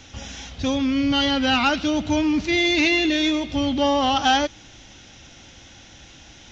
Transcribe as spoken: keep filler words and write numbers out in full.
ثم يبعثكم فيه ليقضى